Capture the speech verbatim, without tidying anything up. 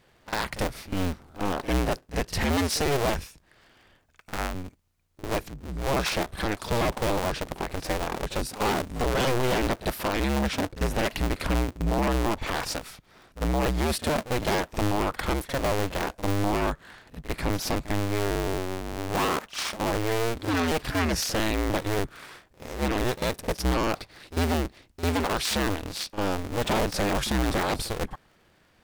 active. Mm. Uh, and the, the tendency with um, with worship, kind of colloquial worship, if I can say that, which is uh, the way we end up defining worship, is that it can become more and more passive. The more used to it we get, the more comfortable we get, the more it becomes something you watch, or you, you know, you kind of sing, but you, you know, it, it, it's not, even, even our sermons, um, which I would say our sermons are absolutely